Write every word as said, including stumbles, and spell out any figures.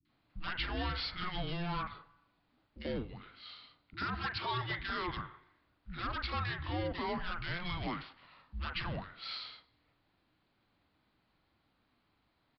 Rejoice in the Lord always. Every time we gather, every time you go about your daily life, rejoice.